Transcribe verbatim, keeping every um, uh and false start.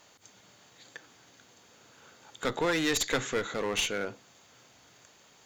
какое есть кафе хорошее